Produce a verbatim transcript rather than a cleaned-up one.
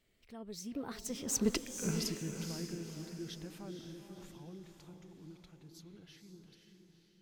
Ich glaube, siebenundachtzig ist mit Sigrid Weigel, Ludwig Stephan, ein Buch Frauenliteratur ohne Tradition erschienen.